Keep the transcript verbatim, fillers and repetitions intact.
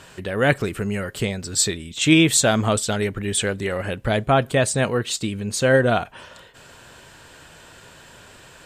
Directly from your Kansas City Chiefs, I'm host and audio producer of the Arrowhead Pride Podcast Network, Steven Serta.